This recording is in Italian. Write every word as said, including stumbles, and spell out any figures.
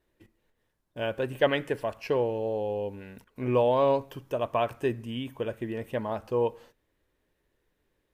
Eh, praticamente faccio mh, l'ho tutta la parte di quella che viene chiamato